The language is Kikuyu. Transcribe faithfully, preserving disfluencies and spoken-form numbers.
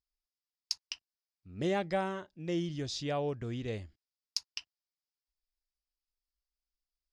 Mĩanga nĩ irio cia ũndũire.